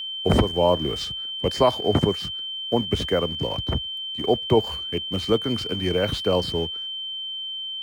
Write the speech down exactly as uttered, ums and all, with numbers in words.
of verwaarloos, wat slagoffers onbeskermd laat. Die optog het mislukkings in die regstelsel